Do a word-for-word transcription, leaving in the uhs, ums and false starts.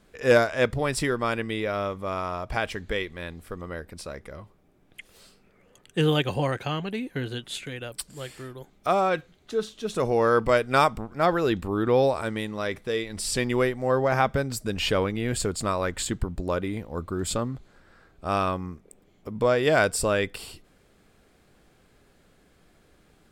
Uh, at points, he reminded me of uh, Patrick Bateman from American Psycho. Is it like a horror comedy, or is it straight up like brutal? Uh, just just a horror, but not not really brutal. I mean, like they insinuate more what happens than showing you, so it's not like super bloody or gruesome. Um, but yeah, it's like